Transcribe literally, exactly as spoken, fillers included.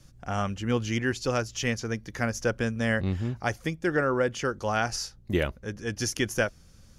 Um, Jamil Jeter still has a chance, I think, to kind of step in there. Mm-hmm. I think they're going to redshirt Glass. Yeah. It, it just gets that